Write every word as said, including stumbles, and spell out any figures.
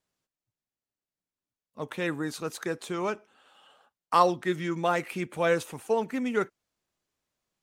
Okay, Reese, let's get to it. I'll give you my key players for Fulham. Give me your